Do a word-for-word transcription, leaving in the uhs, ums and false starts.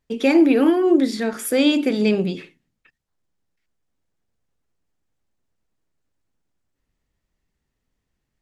كان بيقوم بشخصية الليمبي.